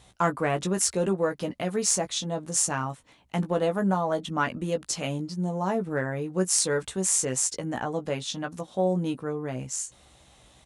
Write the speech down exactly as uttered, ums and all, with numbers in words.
Our graduates go to work in every section of the South, and whatever knowledge might be obtained in the library would serve to assist in the elevation of the whole Negro race.